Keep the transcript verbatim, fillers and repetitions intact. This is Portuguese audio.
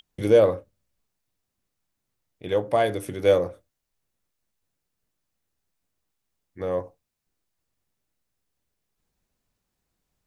Filho dela? Ele é o pai do filho dela? Não.